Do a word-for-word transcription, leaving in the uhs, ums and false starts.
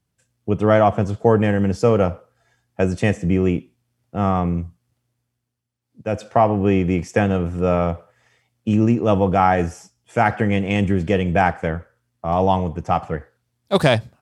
with the right offensive coordinator in Minnesota, has a chance to be elite. Um, that's probably the extent of the elite level guys, factoring in Andrews getting back there uh, along with the top three. Okay.